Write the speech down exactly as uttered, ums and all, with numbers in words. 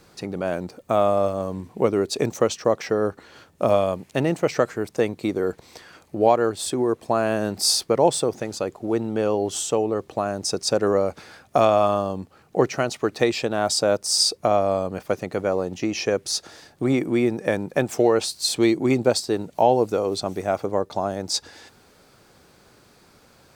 demand, um, whether it's infrastructure, um, and infrastructure, think either water, sewer plants, but also things like windmills, solar plants, et cetera, um, or transportation assets. Um, if I think of L N G ships, we we and and forests, we we invest in all of those on behalf of our clients.